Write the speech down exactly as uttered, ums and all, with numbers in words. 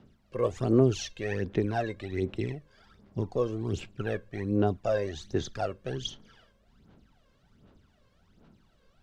Προφανώς και την άλλη Κυριακή ο κόσμος πρέπει να πάει στις κάλπες